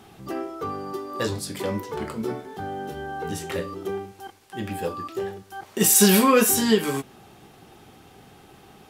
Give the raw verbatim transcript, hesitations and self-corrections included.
Elles ont secret un petit peu quand même. Discret. Et buveur de bière. Et si vous aussi, vous